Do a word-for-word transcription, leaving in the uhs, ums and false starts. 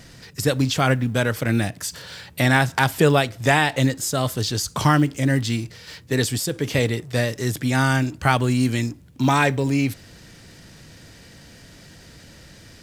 is that we try to do better for the next. And I, I feel like that in itself is just karmic energy that is reciprocated, that is beyond probably even my belief.